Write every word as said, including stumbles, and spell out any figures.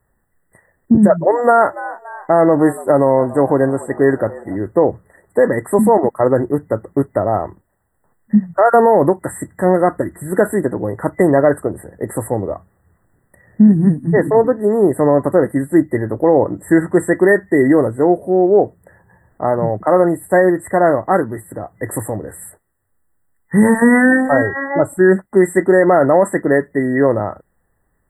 じゃあ、どんな、あの、物質、あの、情報を伝達してくれるかっていうと、例えばエクソソームを体に打ったと、打ったら、体のどっか疾患があったり、傷がついたところに勝手に流れ着くんですね、エクソソームが。で、その時に、その、例えば傷ついているところを修復してくれっていうような情報を、あの、体に伝える力のある物質がエクソソームです。へー。はい。まあ、修復してくれ、まあ、治してくれっていうような